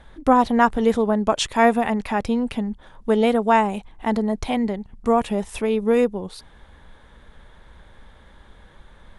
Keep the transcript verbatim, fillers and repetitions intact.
brighten up a little when Botchkova and Kartinkin were led away and an attendant brought her three roubles.